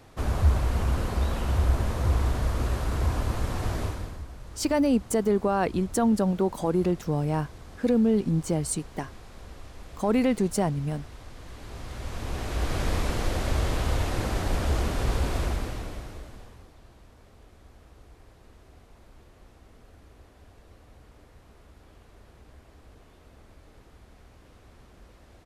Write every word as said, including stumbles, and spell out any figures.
시간의 입자들과 일정 정도 거리를 두어야 흐름을 인지할 수 있다. 거리를 두지 않으면